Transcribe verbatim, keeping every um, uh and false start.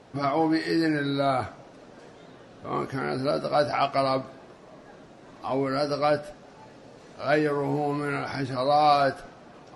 فعوا بإذن الله، سواء كانت لدغة عقرب أو لدغة غيره من الحشرات